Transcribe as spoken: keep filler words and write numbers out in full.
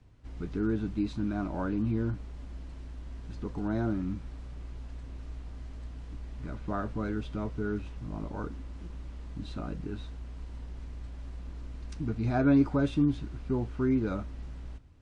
but there is a decent amount of art in here. Just look around and got firefighter stuff. There's a lot of art inside this. But if you have any questions, feel free to